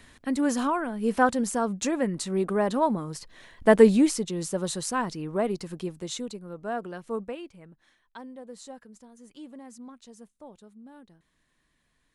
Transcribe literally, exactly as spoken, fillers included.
and to his horror he felt himself driven to regret almost that the usages of a society ready to forgive the shooting of a burglar forbade him, under the circumstances, even as much as a thought of murder.